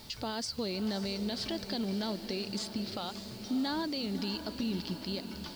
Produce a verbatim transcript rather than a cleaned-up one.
ਪਾਸ ਹੋਏ ਨਵੇਂ ਨਫ਼ਰਤ ਕਾਨੂੰਨਾਂ ਉੱਤੇ ਇਸਤੀਫਾ ਨਾ ਦੇਣ ਦੀ ਅਪੀਲ ਕੀਤੀ ਹੈ।